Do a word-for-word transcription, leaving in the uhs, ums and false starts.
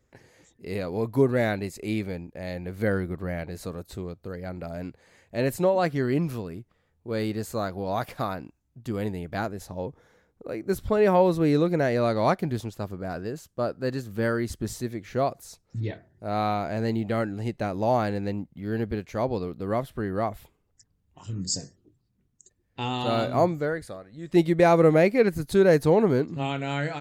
Yeah, well, a good round is even, and a very good round is sort of two or three under. And, and it's not like you're invalid, where you're just like, well, I can't do anything about this hole. Like, there's plenty of holes where you're looking at, you're like, oh, I can do some stuff about this, but they're just very specific shots. Yeah. Uh, and then you don't hit that line, and then you're in a bit of trouble. The, the rough's pretty rough. one hundred percent. Um, so I'm very excited. You think you'll be able to make it? It's a two-day tournament. I know.